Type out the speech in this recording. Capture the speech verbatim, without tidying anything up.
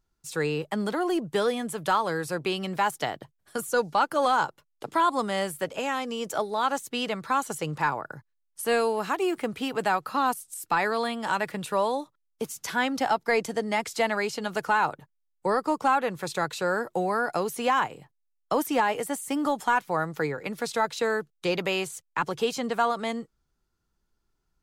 and literally billions of dollars are being invested. So buckle up. The problem is that A I needs a lot of speed and processing power. So how do you compete without costs spiraling out of control? It's time to upgrade to the next generation of the cloud, Oracle Cloud Infrastructure, or O C I. O C I is a single platform for your infrastructure, database, application development,